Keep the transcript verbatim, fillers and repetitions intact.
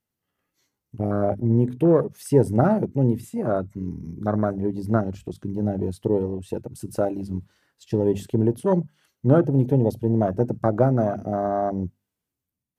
А, никто, все знают, ну не все, а нормальные люди знают, что Скандинавия строила у себя там социализм с человеческим лицом, но этого никто не воспринимает. Это поганая, а,